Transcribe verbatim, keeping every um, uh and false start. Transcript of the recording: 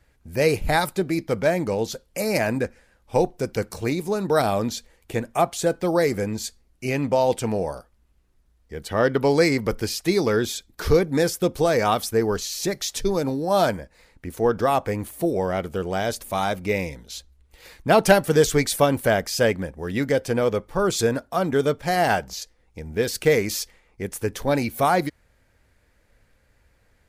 They have to beat the Bengals and hope that the Cleveland Browns can upset the Ravens in Baltimore. It's hard to believe, but the Steelers could miss the playoffs. They were six two and one before dropping four out of their last five games. Now time for this week's Fun Facts segment, where you get to know the person under the pads. In this case, it's the twenty-five